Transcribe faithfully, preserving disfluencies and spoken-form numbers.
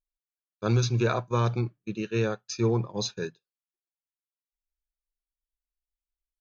Dann müssen wir abwarten, wie die Reaktion ausfällt.